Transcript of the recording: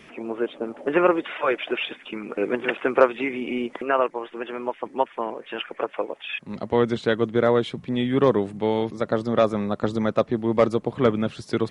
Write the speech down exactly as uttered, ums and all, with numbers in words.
muzycznym. Będziemy robić swoje przede wszystkim. Będziemy w tym prawdziwi i, i nadal po prostu będziemy mocno, mocno ciężko pracować. A powiedz jeszcze, jak odbierałeś opinię jurorów, bo za każdym razem, na każdym etapie były bardzo pochlebne, wszyscy